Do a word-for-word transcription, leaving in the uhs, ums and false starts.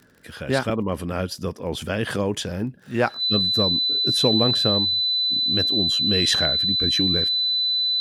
Gijs, ja. Ga er maar vanuit dat als wij groot zijn, ja. dat het dan, het zal langzaam met ons meeschuiven, die pensioenleeftijd.